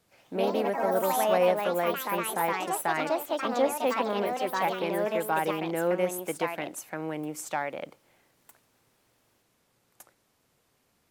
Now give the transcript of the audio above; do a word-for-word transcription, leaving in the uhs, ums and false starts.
Maybe with a little sway of the legs from side to side. And just take a moment to check in with your body and notice the difference from when you started.